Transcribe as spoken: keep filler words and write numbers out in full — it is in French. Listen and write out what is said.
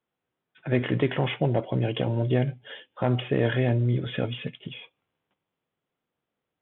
Avec le déclenchement de la Première Guerre mondiale, Ramsay est réadmis au service actif.